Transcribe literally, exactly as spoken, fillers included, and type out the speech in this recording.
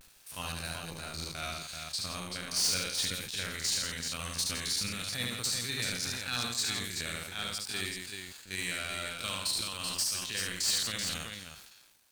find out what that was about. So I went searching for Jerry Springer's dance moves and I came across some videos of how to video, how to do the uh, dance to dance for Jerry Springer.